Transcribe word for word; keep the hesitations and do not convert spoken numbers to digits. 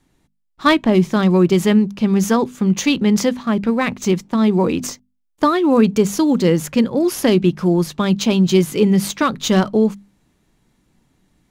Hypothyroidism can result from treatment of hyperactive thyroid. Thyroid disorders can also be caused by changes in the structure or